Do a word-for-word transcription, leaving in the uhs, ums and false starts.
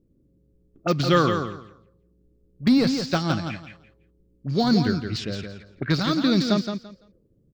Observe. Be astonished. Wonder, he says, because I'm doing something